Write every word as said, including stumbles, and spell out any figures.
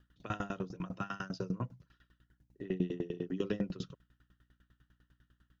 disparos, de matanzas, ¿no? Eh, violentos.